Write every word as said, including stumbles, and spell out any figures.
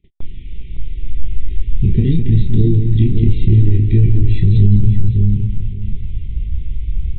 Игра престолов, третья серия, первого сезона.